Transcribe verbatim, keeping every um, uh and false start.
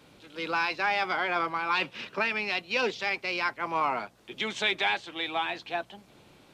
Dastardly lies I ever heard of in my life, claiming that you sank the Yakamura. Did you say dastardly lies, Captain?